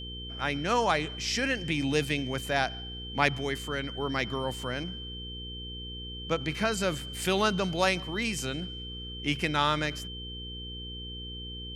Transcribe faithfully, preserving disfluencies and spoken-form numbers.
I know I shouldn't be living with that, my boyfriend or my girlfriend, but because of fill in the blank reason, economics,